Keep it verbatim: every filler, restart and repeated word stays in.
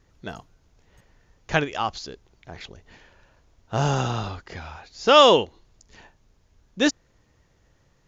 No. Kind of the opposite, actually. Oh, God. So, this